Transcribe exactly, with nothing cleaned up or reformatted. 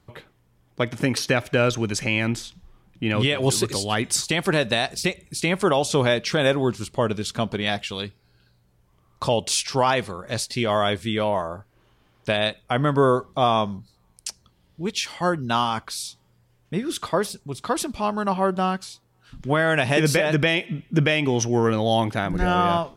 like the thing Steph does with his hands. You know, yeah, well, with the lights. Stanford had that. Stanford also had, Trent Edwards was part of this company, actually, called Striver, S T R I V R, that I remember, um, which Hard Knocks, maybe it was Carson, was Carson Palmer in a Hard Knocks? Wearing a headset? Yeah, the, the, bang, the Bengals were in a long time ago, no,